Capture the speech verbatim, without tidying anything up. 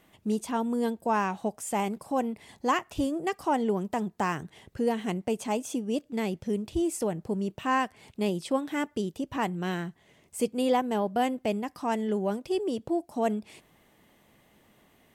มีชาวเมืองกว่า หกแสน คนละทิ้งนครหลวงต่างๆเพื่อหันไปใช้ชีวิตในพื้นที่ส่วนภูมิภาคในช่วงห้าปีที่ผ่านมาซิดนีย์และเมลเบิร์นเป็นนครหลวงที่มีผู้คน